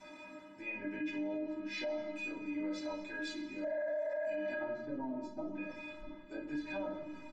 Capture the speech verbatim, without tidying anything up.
the individual who shot and killed the U S healthcare C E O. And I said on Sunday that this kind of